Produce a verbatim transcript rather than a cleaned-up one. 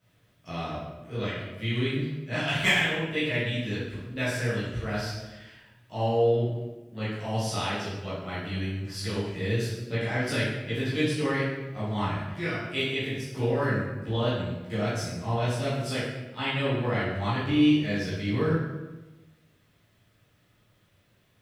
uh, like viewing. I don't think I need to pr- necessarily press all like all sides of what my viewing scope is. Like I was like, if it's a good story, I want it. Yeah. I- If it's gore and blood and guts and all that stuff, it's like I know where I want to be as a viewer,